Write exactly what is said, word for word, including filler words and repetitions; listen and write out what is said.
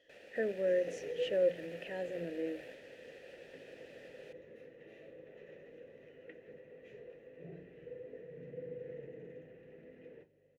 Her words showed him the chasm of youth.